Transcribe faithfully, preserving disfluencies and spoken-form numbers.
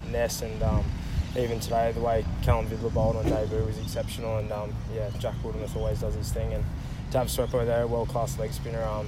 Ness, and um, even today, the way Callum Vidler bowled on debut was exceptional, and um, yeah, Jack Wildermuth always does his thing, and to have Sweppo there, world-class leg spinner, um,